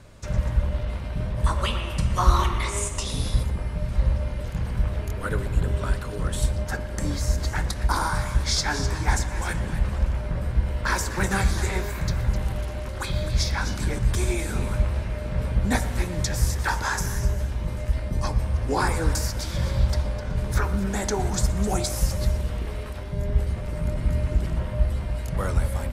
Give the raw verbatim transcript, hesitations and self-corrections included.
A wind-born steed. Why do we need a black horse? The beast and I shall be as one. As when I lived, we shall be a gale. Nothing to stop us. A wild steed from meadows moist. Where'll I find